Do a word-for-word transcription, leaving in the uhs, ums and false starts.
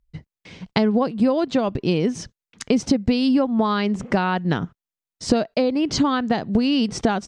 And what your job is, is to be your mind's gardener. So anytime that weed starts